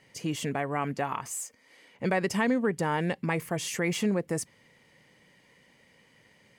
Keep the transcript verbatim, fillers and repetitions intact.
by Ram Dass. And by the time we were done, my frustration with this